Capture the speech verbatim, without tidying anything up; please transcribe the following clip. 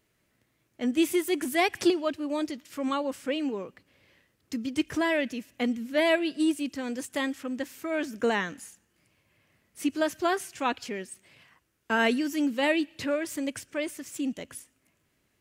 And this is exactly what we wanted from our framework, to be declarative and very easy to understand from the first glance. C plus plus structures uh, using very terse and expressive syntax.